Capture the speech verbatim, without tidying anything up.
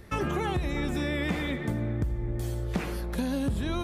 crazy, 'cause you